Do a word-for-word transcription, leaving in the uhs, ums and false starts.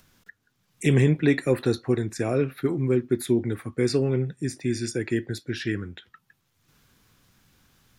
Im Hinblick auf das Potenzial für umweltbezogene Verbesserungen ist dieses Ergebnis beschämend.